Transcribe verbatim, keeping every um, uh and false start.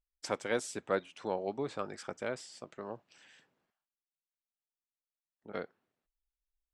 Extraterrestre, c'est pas du tout un robot, c'est un extraterrestre, simplement. Ouais.